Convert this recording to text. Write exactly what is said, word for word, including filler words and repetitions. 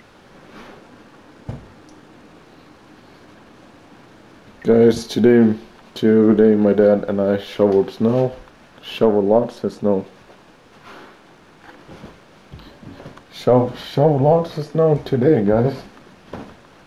Guys, today, today my dad and I shoveled snow. Shoveled lots of snow. Shovel, shovel lots of snow today, guys.